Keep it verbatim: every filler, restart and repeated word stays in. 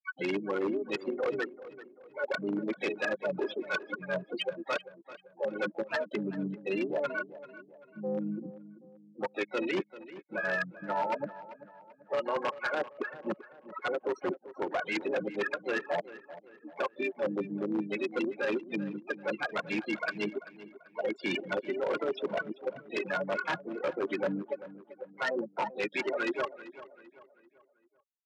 thì mới mới thay đổi được, và bạn đi mới kể ra toàn bộ sự thật Việt Nam của chúng ta. Còn lần thứ hai thì mình nhìn thấy một cái clip mà nó nó nó khá là khá là tốt sức của bạn ấy, tức là một người khác rơi khó. Sau khi mà mình mình nhìn những cái clip đấy thì mình cần cẩn thận bạn ấy thì bạn ấy bạn ấy chỉ nói xin lỗi thôi, chứ bạn ấy không thể nào nói khác nữa, bởi vì là tay là có cái video đấy rồi.